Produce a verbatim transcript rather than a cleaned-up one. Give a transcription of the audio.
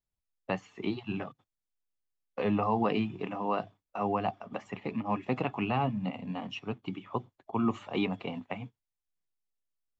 بس ايه اللي, اللي هو ايه اللي هو هو لا، بس الفكرة، ما هو الفكرة كلها ان ان انشيلوتي بيحط كله في اي مكان، فاهم؟